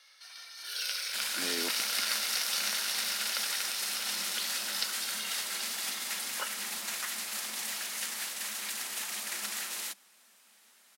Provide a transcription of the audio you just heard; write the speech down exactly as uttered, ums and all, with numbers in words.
Mais bon.